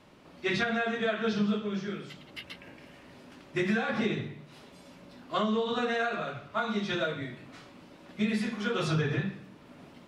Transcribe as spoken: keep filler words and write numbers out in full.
Geçenlerde bir arkadaşımızla konuşuyoruz. Dediler ki, Anadolu'da neler var? Hangi ilçeler büyük? Birisi Kuşadası dedi.